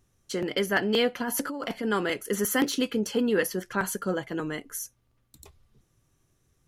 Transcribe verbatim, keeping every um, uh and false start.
is that neoclassical economics is essentially continuous with classical economics.